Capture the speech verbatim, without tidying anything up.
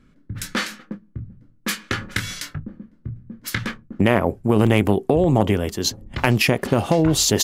Now we'll enable all modulators and check the whole system.